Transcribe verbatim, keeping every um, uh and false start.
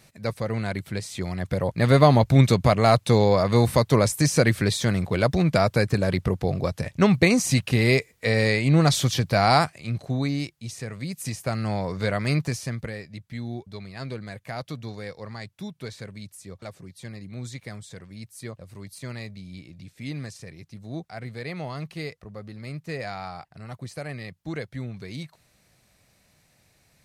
È da fare una riflessione, però. Ne avevamo appunto parlato, avevo fatto la stessa riflessione in quella puntata e te la ripropongo a te. Non pensi che eh, in una società in cui i servizi stanno veramente sempre di più dominando il mercato, dove ormai tutto è servizio, la fruizione di musica è un servizio, la fruizione di, di film e serie tv, arriveremo anche probabilmente a, a non acquistare neppure più un veicolo?